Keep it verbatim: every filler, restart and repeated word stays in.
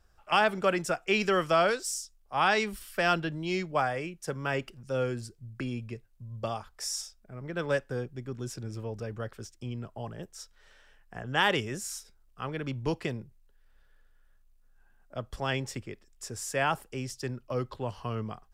I haven't got into either of those. I've found a new way to make those big bucks. And I'm going to let the, the good listeners of All Day Breakfast in on it. And that is, I'm going to be booking a plane ticket to southeastern Oklahoma.